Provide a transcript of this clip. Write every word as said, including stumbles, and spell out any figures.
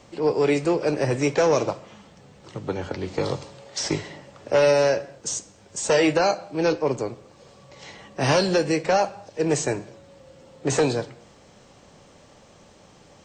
وأريد أن أهديك وردة. ربنا يخليك يا رب. سي. آه سعيدة من الأردن، هل لديك إم إس إن ماسنجر؟